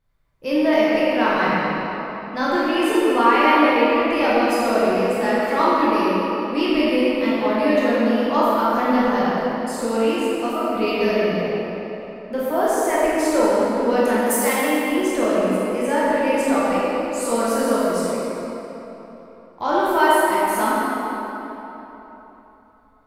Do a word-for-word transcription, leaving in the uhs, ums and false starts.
in the epic Ramayana. Now the reason why I narrated the above story is that from today we begin an audio journey of Akhanda Bharat, stories of a greater India. The first stepping stone towards understanding these stories is our today's topic, sources of history. All of us at some